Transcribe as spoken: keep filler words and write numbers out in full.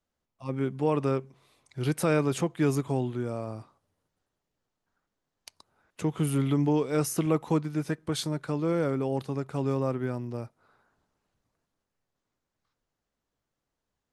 Abi bu arada Rita'ya da çok yazık oldu ya. Çok üzüldüm. Bu Esther'la Cody de tek başına kalıyor ya, öyle ortada kalıyorlar bir anda.